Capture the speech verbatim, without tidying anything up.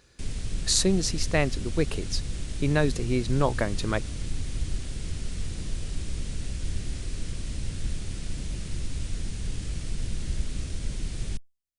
As soon as he stands at the wickets, he knows that he is not going to make